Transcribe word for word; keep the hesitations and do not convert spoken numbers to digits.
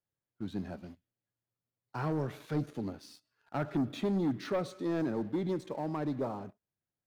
who's in heaven. Our faithfulness, our continued trust in and obedience to Almighty God